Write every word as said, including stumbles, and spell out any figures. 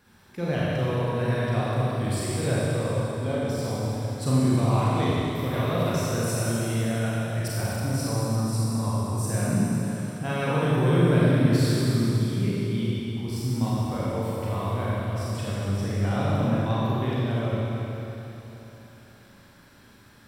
Rett og det helt klart en usikkerhet og oppleves som, som ubehagelig for de aller fleste, selv de ekspertene som, som har på scenen. Eh, og det går jo veldig mye psykologi i hvordan man prøver å forklare hva som skjer rundt seg i verden, og med makrobilder eller